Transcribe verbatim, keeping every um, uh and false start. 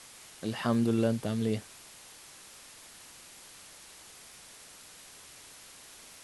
الحمد لله، انت عامل ايه؟